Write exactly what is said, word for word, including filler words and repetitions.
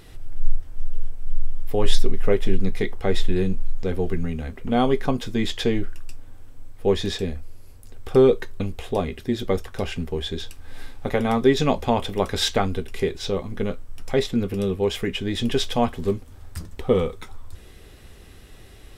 voice that we created and the kick pasted in, they've all been renamed. Now we come to these two voices here, perk and plate. These are both percussion voices. Okay, now these are not part of like a standard kit, so I'm going to paste in the vanilla voice for each of these and just title them perk.